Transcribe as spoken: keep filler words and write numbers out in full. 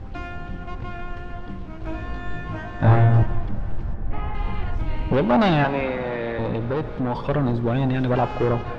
والله انا يعني بقيت مؤخرا اسبوعيا يعني بلعب كوره